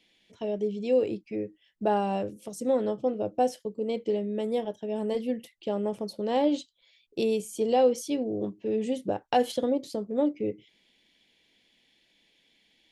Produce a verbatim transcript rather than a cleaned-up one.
à travers des vidéos et que, bah, forcément un enfant ne va pas se reconnaître de la même manière à travers un adulte qu'un enfant de son âge et c'est là aussi où on peut juste, bah, affirmer tout simplement que